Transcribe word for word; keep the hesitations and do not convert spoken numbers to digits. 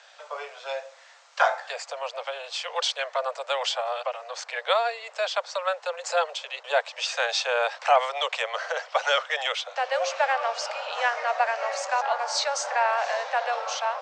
Powiem, że tak. Jestem, można powiedzieć, uczniem pana Tadeusza Baranowskiego i też absolwentem liceum, czyli w jakimś sensie prawnukiem pana Eugeniusza. Tadeusz Baranowski, Joanna Baranowska oraz siostra Tadeusza.